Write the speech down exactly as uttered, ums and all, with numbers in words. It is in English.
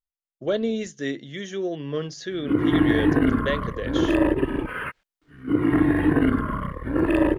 When is the usual monsoon period in Bangladesh?